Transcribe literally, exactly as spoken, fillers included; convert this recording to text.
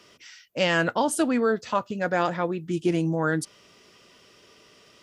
And also we were talking about how we'd be getting more into